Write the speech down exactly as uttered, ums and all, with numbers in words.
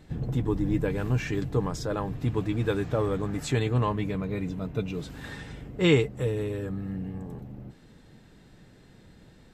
tipo di vita che hanno scelto, ma sarà un tipo di vita dettato da condizioni economiche magari svantaggiose. E ehm,